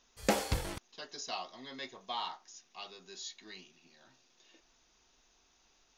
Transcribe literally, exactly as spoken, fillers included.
Check this out. I'm going to make a box out of this screen here.